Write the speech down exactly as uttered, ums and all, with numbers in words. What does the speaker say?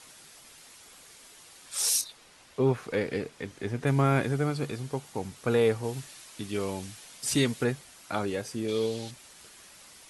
Uf, eh, eh, e- ese tema, ese tema es, es un poco complejo y yo siempre había sido